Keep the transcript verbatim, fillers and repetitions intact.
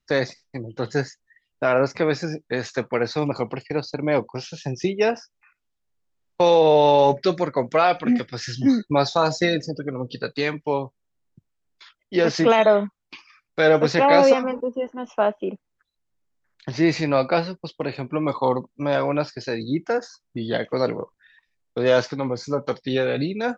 estoy haciendo. Entonces, la verdad es que a veces, este, por eso mejor prefiero hacerme o cosas sencillas o opto por comprar porque pues es más fácil, siento que no me quita tiempo y Pues así. claro, Pero pues pues si claro, acaso, obviamente sí es más fácil. sí, si no acaso, pues por ejemplo, mejor me hago unas quesadillitas y ya con algo. Pues ya es que nomás es la tortilla de harina